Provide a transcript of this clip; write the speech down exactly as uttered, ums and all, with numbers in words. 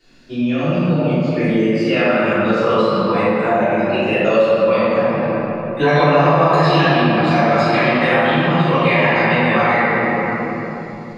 Y yo ni con mi experiencia manejando esos doscientos cincuenta y la bicicleta doscientos cincuenta, la conozco pues casi la misma, o sea, básicamente la misma, solo que ajá, cambian de marca.